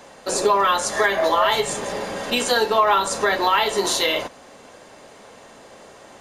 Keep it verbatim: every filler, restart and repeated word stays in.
Let's go around spread lies. He's gonna go around spread lies and shit.